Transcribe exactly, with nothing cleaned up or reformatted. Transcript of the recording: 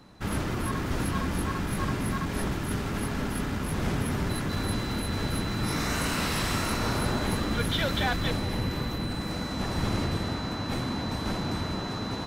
Good kill, Captain.